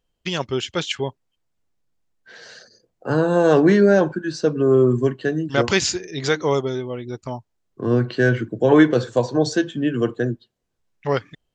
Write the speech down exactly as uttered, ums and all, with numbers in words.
un peu, je sais pas si tu vois. Ah, oui, ouais, un peu du sable euh, volcanique, Mais genre. après, c'est exact, ouais, bah, voilà, exactement. Ok, je comprends. Oui, parce que forcément, c'est une île volcanique. Ouais.